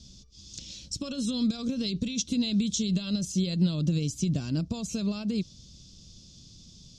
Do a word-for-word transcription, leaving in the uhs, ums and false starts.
Sporazum Beograda i Prištine biće i danas jedna od vesti dana. Posle vlade i